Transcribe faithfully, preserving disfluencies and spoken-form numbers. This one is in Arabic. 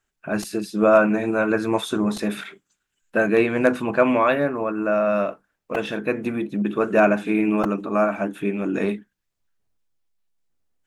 حاسس بقى ان احنا لازم افصل واسافر. انت جاي منك في مكان معين ولا ولا الشركات دي بت- بتودي على فين، ولا مطلع رحلات فين، ولا ايه؟